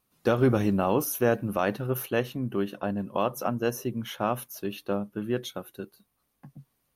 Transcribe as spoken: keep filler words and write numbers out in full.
Darüber hinaus werden weitere Flächen durch einen ortsansässigen Schafzüchter bewirtschaftet.